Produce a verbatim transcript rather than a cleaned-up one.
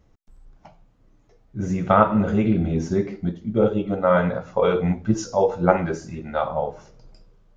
Sie warten regelmäßig mit überregionalen Erfolgen bis auf Landesebene auf.